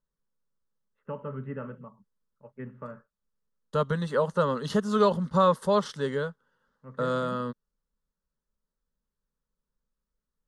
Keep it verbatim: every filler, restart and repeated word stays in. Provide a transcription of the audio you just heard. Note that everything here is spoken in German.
Ich glaube, da wird jeder mitmachen. Auf jeden Fall. Da bin ich auch der Meinung. Ich hätte sogar auch ein paar Vorschläge. Okay. Ähm,